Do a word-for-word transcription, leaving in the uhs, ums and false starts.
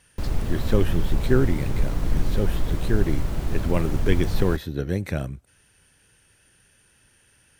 Your Social Security income. Your Social Security is one of the biggest sources of income